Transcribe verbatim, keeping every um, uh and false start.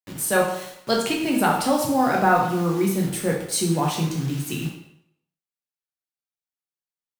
So let's kick things off. Tell us more about your recent trip to Washington, D C